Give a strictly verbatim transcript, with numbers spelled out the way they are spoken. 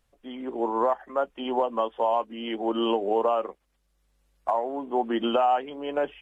الرحمة ومصابيح الغرر أعوذ بالله من